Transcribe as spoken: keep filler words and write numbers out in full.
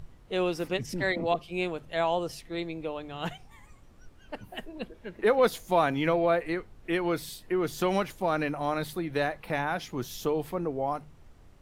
it was a bit scary walking in with all the screaming going on. It was fun. You know what? It it was it was so much fun, and honestly, that cache was so fun to watch